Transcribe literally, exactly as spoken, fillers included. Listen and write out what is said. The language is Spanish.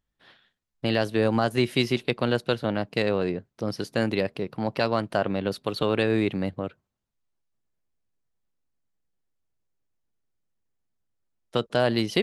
Y las veo más difícil que con las personas que odio. Entonces tendría que como que aguantármelos por sobrevivir mejor. Total, y sí,